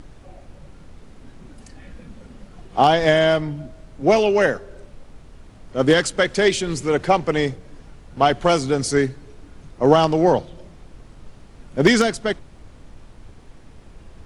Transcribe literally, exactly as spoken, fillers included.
I am well aware of the expectations that accompany my presidency around the world. And these expectations